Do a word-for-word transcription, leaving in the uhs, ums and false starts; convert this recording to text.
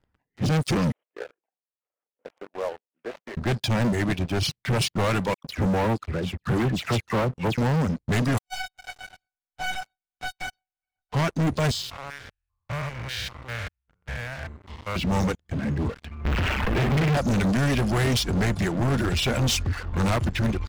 He said, "Sure." Yeah. I said, "Well, this be a good time maybe to just trust God about tomorrow. Could I just pray and trust God about tomorrow and maybe caught me by this moment, can I do it?" It may happen in a myriad of ways. It may be a word or a sentence or an opportunity to